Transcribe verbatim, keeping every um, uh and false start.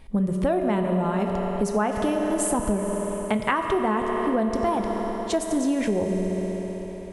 When the third man arrived, his wife gave him his supper, and after that he went to bed, just as usual.